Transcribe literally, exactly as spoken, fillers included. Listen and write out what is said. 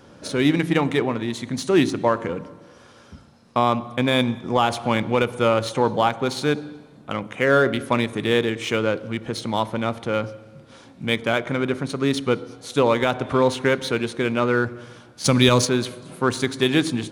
So even if you don't get one of these, you can still use the barcode. Um, and then the last point, what if the store blacklists it? I don't care. It'd be funny if they did. It'd show that we pissed them off enough to make that kind of a difference at least. But still, I got the Perl script, so just get another, somebody else's first six digits and just